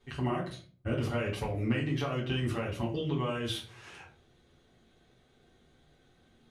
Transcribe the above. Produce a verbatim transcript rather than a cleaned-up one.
gemaakt. De vrijheid van meningsuiting, vrijheid van onderwijs.